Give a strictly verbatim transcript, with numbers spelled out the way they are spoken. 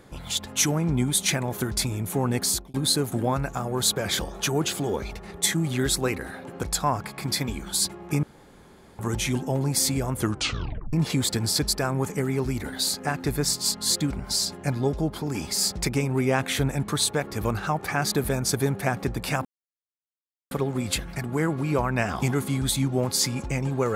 Join News Channel thirteen for an exclusive one-hour special. George Floyd, two years later, the talk continues. In coverage you'll only see on thirteen. In Houston sits down with area leaders, activists, students, and local police to gain reaction and perspective on how past events have impacted the capital region and where we are now. Interviews you won't see anywhere else.